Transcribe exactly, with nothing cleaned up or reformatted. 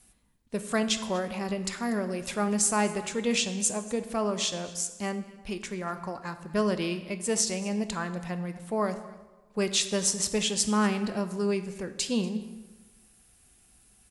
The French court had entirely thrown aside the traditions of good fellowships and patriarchal affability existing in the time of Henry the Fourth, which the suspicious mind of Louis the Thirteenth